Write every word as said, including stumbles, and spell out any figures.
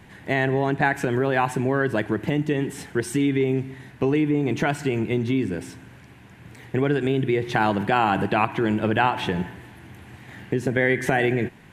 And we'll unpack some really awesome words like repentance, receiving, believing, and trusting in Jesus. And what does it mean to be a child of God, the doctrine of adoption? It's some very exciting and